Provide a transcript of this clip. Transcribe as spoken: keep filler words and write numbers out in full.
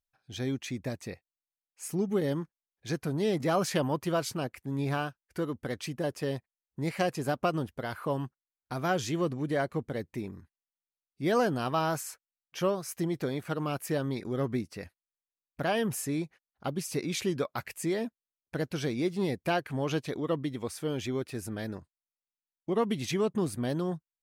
že ju čítate. Sľubujem, že to nie je ďalšia motivačná kniha, ktorú prečítate, necháte zapadnúť prachom a váš život bude ako predtým. Je len na vás, čo s týmito informáciami urobíte. Prajem si, aby ste išli do akcie, pretože jedine tak môžete urobiť vo svojom živote zmenu. Urobiť životnú zmenu